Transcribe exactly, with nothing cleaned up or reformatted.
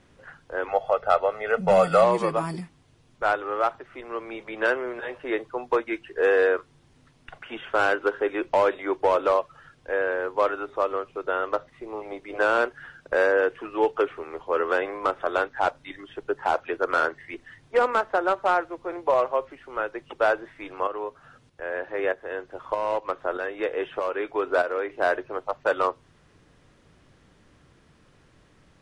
مخاطبا میره بالا بله، و وقتی بله و وقتی فیلم رو میبینن میبینن که یعنی با یک پیش‌فرض خیلی عالی و بالا وارد سالن شدن، وقتی فیلم رو میبینن تو ذوقشون میخوره و این مثلا تبدیل میشه به تبلیغ منفی. یا مثلا فرض کنیم بارها پیش اومده که بعضی فیلم ها رو هیئت انتخاب مثلا یه اشاره گذرایی کرده که مثلا فلان